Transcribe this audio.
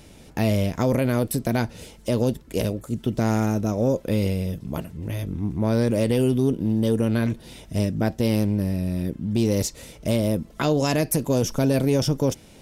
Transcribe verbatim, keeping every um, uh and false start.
e, aurren ahotsetara egokituta dago e, bueno, e, modelo eredu neuronal e, baten e, bidez. E, hau garatzeko Euskal Herri osoko